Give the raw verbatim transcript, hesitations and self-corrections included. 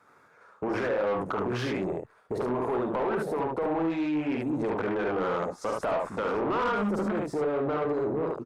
уже как бы жизни. Если мы ходим по улицам, то мы видим примерно состав даже у нас, так сказать, народа, ну,